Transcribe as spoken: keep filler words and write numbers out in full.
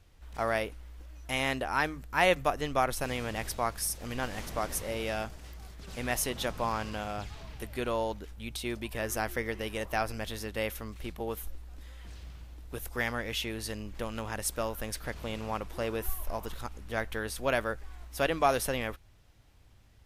All right, and I'm I have bu then bought sending him an Xbox. I mean, not an Xbox, a uh, a message up on uh, the good old YouTube, because I figured they get a thousand messages a day from people with with grammar issues and don't know how to spell things correctly and want to play with all the directors, whatever. So I didn't bother setting up.